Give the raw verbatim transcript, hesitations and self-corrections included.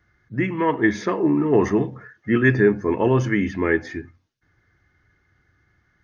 Dy man is sa ûnnoazel, dy lit him fan alles wiismeitsje.